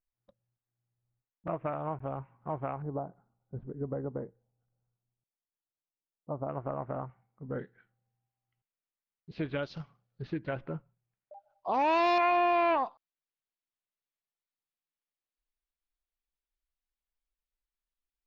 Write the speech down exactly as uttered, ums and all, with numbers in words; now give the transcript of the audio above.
L'enfer, l'enfer, l'enfer, goodbye. Goodbye, goodbye. L'enfer, l'enfer, l'enfer, goodbye. This is Jester. This is Jester. Oh!